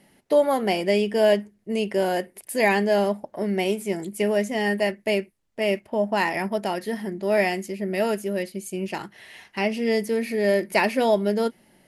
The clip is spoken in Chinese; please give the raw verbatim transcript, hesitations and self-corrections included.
多么美的一个那个自然的呃美景，结果现在在被被破坏，然后导致很多人其实没有机会去欣赏。还是就是假设我们都